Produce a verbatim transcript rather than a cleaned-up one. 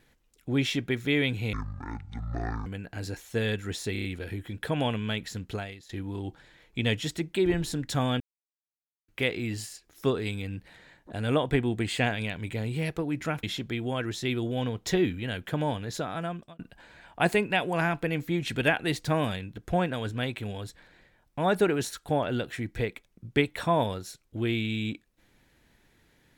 we should be viewing him as a third receiver who can come on and make some plays, who will, you know, just to give him some time, get his footing. And, and a lot of people will be shouting at me going, yeah, but we drafted, it should be wide receiver one or two, you know, come on. It's, and I'm, I think that will happen in future. But at this time, the point I was making was, I thought it was quite a luxury pick because we